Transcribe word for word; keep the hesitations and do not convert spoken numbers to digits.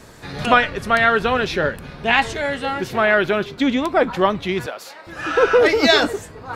It's my, it's my Arizona shirt. That's your Arizona shirt? This is my Arizona shirt. Dude, you look like drunk Jesus. Wait, yes.